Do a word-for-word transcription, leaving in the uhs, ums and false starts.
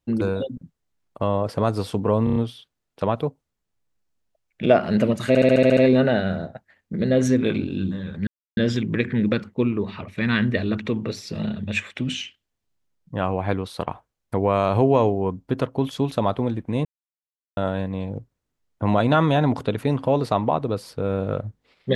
اه. آه، سمعت ذا سوبرانوس. سمعته. لا، انت متخيل انا منزل ال... منزل بريكنج باد كله حرفيا عندي على اللابتوب، بس ما ما شفتوش. يعني هو حلو الصراحة. هو هو وبيتر كول سول سمعتهم الاتنين. آه يعني هم اي نعم يعني مختلفين خالص عن بعض، بس آه